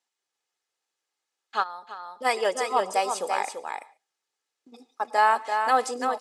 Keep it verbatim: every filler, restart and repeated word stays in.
好，好，那有机会我们再一起玩。嗯，好的，那我今天我